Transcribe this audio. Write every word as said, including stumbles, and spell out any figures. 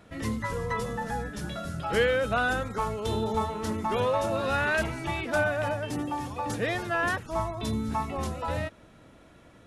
Well, I'm gonna go and see her in that home.